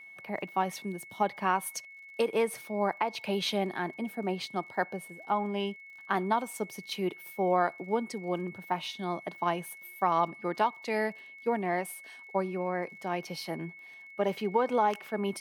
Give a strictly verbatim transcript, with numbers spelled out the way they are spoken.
healthcare advice from this podcast. It is for education and informational purposes only, and not a substitute for one-to-one professional advice from your doctor, your nurse, or your dietitian. But if you would like for me to